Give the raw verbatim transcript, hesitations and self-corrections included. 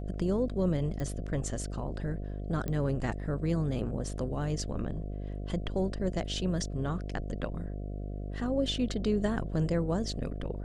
But the old woman, as the princess called her, not knowing that her real name was the wise woman, had told her that she must knock at the door. How was she to do that when there was no door?